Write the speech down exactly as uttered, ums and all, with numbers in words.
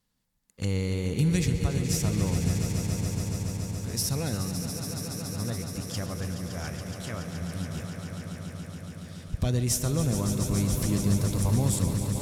E invece il padre di Stallone, il Stallone non, non è che picchiava per giocare, picchiava per invidia. Il padre di Stallone, quando poi il figlio è diventato famoso,